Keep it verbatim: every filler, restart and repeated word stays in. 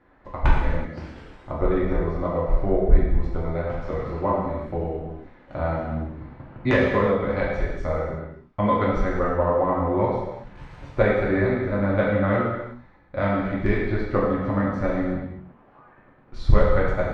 against. I believe there was another four people still left, so it was a one v four. Um, yeah, it got a little bit hectic, so I'm not going to say whether I won or lost. Stay to the end and then let me know. Um, if you did, just drop me a comment saying Sweatfest